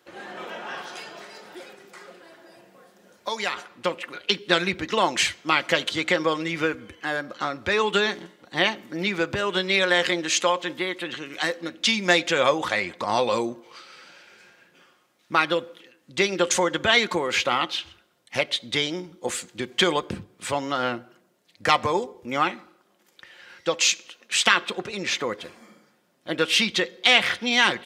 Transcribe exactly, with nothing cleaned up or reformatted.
Oh ja, dat, ik, daar liep ik langs. Maar kijk, je kan wel nieuwe uh, beelden, hè? nieuwe beelden neerleggen in de stad. En dit, tien meter hoog, hé, hey, hallo. Maar dat ding dat voor de Bijenkorf staat, het ding, of de tulp van uh, Gabo, nietwaar? Dat staat op instorten. En dat ziet er echt niet uit.